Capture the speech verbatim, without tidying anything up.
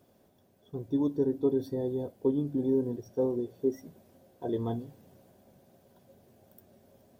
Su antiguo territorio se halla hoy incluido en el estado de Hesse, Alemania.